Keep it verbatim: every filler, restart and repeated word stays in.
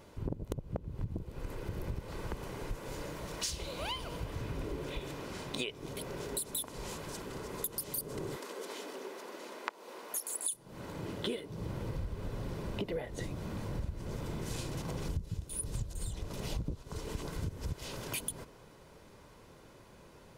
Yeah. Get it. Get the rat thing.